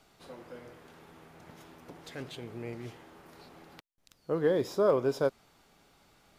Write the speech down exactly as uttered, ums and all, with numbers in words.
something. Tensioned maybe. Okay, so this has